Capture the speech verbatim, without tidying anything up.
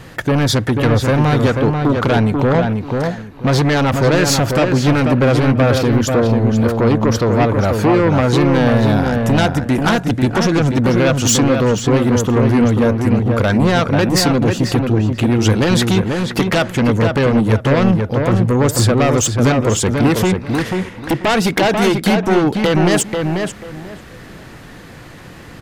Είναι σε επίκαιρο θέμα για το ουκρανικό, μαζί με αναφορές σε αυτά που γίνανε την περασμένη Παρασκευή στο Λευκό Οίκο, στο Βαλγραφείο, μαζί με την άτυπη, άτυπη πώς αλλιώς να την περιγράψω, σύνοδο που έγινε στο Λονδίνο για την Ουκρανία, με τη συμμετοχή και του κυρίου Ζελένσκι και κάποιων Ευρωπαίων ηγετών. Ο Πρωθυπουργός της Ελλάδος δεν προσεκλήθη. Υπάρχει κάτι εκεί που εμές